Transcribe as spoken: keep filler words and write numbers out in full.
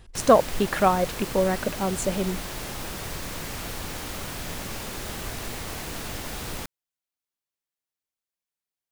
"Stop," he cried before I could answer him.